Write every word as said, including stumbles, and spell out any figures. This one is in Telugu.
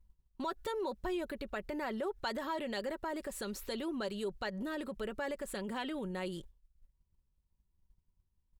మొత్తం ముప్పై ఒకటి పట్టణాల్లో పదహారు నగరపాలక సంస్థలు మరియు పద్నాలుగు పురపాలక సంఘాలు ఉన్నాయి.